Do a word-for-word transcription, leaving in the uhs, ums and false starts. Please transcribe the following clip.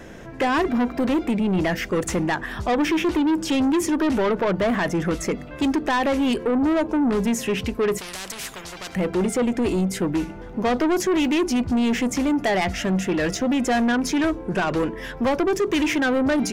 তার ভক্তদের তিনি নিরাশ করছেন না। অবশেষে তিনি চেঙ্গিস রূপে বড় পর্দায় হাজির হচ্ছেন, কিন্তু তার আগে অন্যরকম নজির সৃষ্টি করেছে রাজেশ গঙ্গোপাধ্যায় পরিচালিত এই ছবি। গত বছর ঈদে জিৎ নিয়ে এসেছিলেন তার অ্যাকশন থ্রিলার ছবি, যার নাম ছিল রাবণ। গত বছর তিরিশে নভেম্বর